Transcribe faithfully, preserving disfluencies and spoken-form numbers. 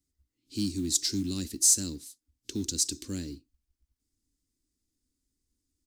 He who is true life itself taught us to pray.